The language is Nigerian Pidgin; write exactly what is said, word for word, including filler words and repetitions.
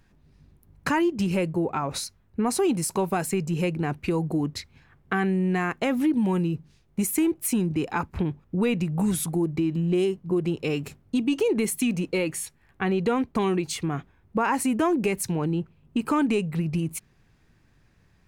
Carry the egg go house. Na so you discover say the egg na pure gold. And na every morning the same thing dey happen wey the goose go dey lay golden egg. E begin dey steal the eggs and e don turn rich man. But as e don get money, e con dey greedy.